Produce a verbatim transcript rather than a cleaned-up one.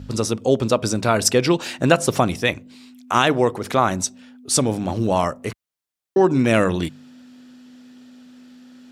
Opens up, opens up his entire schedule. And that's the funny thing. I work with clients, some of them who are extraordinarily